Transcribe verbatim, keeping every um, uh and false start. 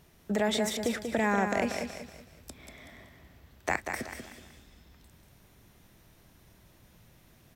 dražit v těch právech. Tak.